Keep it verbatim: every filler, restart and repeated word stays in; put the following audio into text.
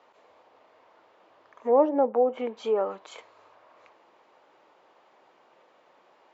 можно будет делать